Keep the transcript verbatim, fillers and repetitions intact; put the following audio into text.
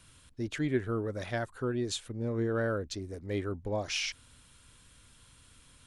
They treated her with a half-courteous familiarity that made her blush.